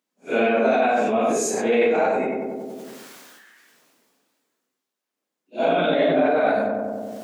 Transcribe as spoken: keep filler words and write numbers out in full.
فلما بقى المناطق الساحليه بتاعتي